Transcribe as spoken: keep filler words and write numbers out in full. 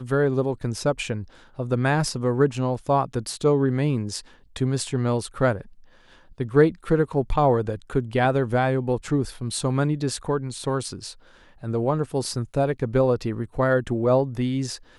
very little conception of the massive original thought that still remains to Mister Mill's credit. The great critical power that could gather valuable truth from so many discordant sources, and the wonderful synthetic ability required to weld these